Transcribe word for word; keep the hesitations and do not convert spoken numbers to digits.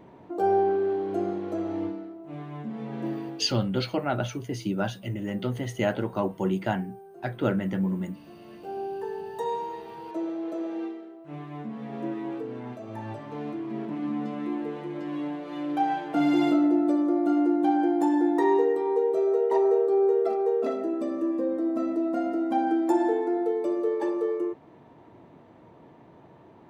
Son dos jornadas sucesivas en el entonces Teatro Caupolicán, actualmente monumento.